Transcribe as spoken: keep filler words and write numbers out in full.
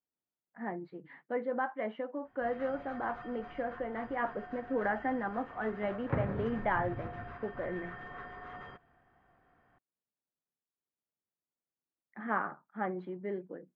हाँ जी, पर जब आप प्रेशर कुक कर रहे हो तब आप मेक श्योर करना कि आप उसमें थोड़ा-सा नमक ऑलरेडी पहले ही डाल दें कुकर में। हाँ, हाँ जी, बिल्कुल।